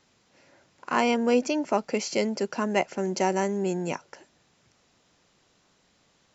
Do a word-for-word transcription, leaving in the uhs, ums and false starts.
I am waiting for Christian to come back from Jalan Minyak